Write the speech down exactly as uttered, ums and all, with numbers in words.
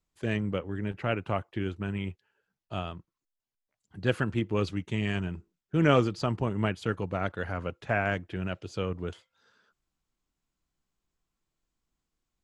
thing, but we're going to try to talk to as many um, different people as we can. And who knows, at some point we might circle back or have a tag to an episode with